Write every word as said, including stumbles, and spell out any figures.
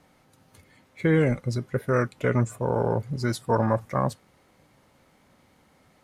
Here, the preferred term for this form of transport